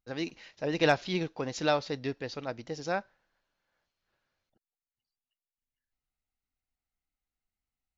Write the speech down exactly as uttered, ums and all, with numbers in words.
Ça veut dire, ça veut dire que la fille connaissait là où ces deux personnes habitaient, c'est ça?